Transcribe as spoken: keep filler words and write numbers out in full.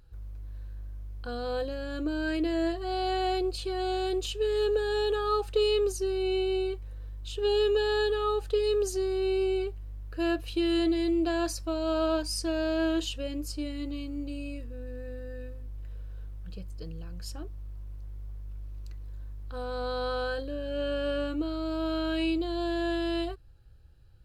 Alle meine Entchen schwimmen auf dem See, schwimmen auf dem See, Köpfchen in das Wasser, Schwänzchen in die Höhe. Und jetzt in langsam. Alle meine